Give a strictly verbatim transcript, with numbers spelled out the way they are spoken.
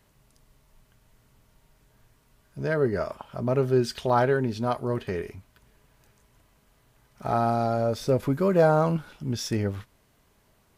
And there we go. I'm out of his collider and he's not rotating. Uh, so if we go down, let me see here.